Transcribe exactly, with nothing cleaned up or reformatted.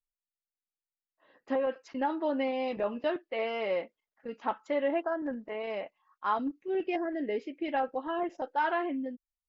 제가 지난번에 명절 때 그 잡채를 해갔는데 안 불게 하는 레시피라고 해서 따라 했는데